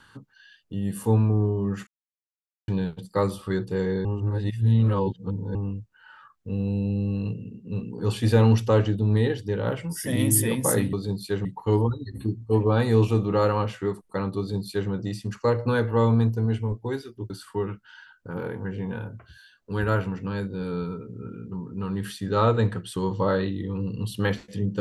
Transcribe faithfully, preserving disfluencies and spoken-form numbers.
e fomos, neste caso foi até mais difícil, um, um, um- eles fizeram um estágio de um mês de Erasmus Sim, e, sim, opa, e sim. todos entusiasmados, e correu bem, aquilo correu bem, eles adoraram, acho eu, ficaram todos entusiasmadíssimos. Claro que não é provavelmente a mesma coisa do que se for, ah, imagina, um Erasmus, não é, de, de- na universidade, em que a pessoa vai um, um semestre inteiro